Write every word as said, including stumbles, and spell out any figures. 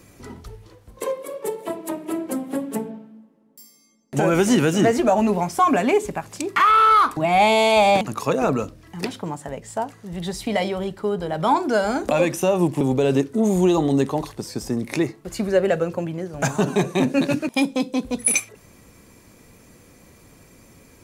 Bon, bah, vas-y, vas-y. Vas-y, bah on ouvre ensemble, allez, c'est parti. Ah ouais. Incroyable. Alors moi, je commence avec ça, vu que je suis la Yoriko de la bande. Hein. Avec ça, vous pouvez vous balader où vous voulez dans le monde des cancres, parce que c'est une clé. Si vous avez la bonne combinaison.